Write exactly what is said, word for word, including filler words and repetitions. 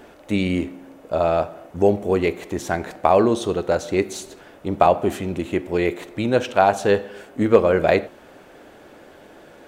die äh, Wohnprojekte Sankt Paulus oder das jetzt im Bau befindliche Projekt Bienerstraße, überall weit.